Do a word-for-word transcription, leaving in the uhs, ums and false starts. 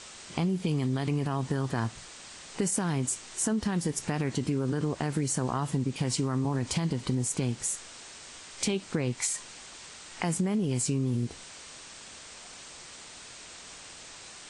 anything and letting it all build up. Besides, sometimes it's better to do a little every so often because you are more attentive to mistakes. Take breaks. As many as you need.